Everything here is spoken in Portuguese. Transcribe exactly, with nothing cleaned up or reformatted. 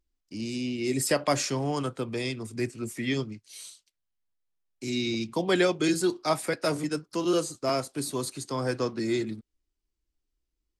E ele se apaixona também no, dentro do filme. E como ele é obeso, afeta a vida de todas as das pessoas que estão ao redor dele.